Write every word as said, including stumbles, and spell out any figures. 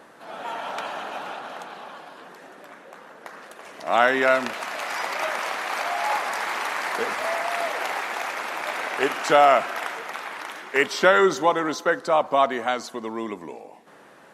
I, um, it, it, uh, it shows what a respect our party has for the rule of law.